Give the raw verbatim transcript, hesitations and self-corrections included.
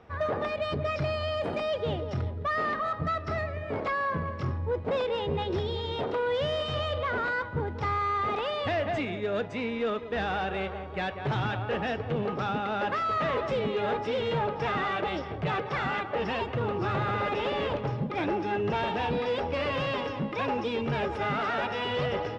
जियो जियो प्यारे क्या ठाट है तुम्हारे, जियो जियो प्यारे क्या ठाट है तुम्हारे, रंग महल के रंगी नजारे।